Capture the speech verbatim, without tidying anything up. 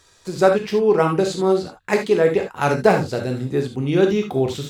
تہٕ زدٕ چھُ راؤنڈَس منٛز اکہِ لٹہِ ارداہ زدن ہٕنٛدِس بُنیٲدی کورسس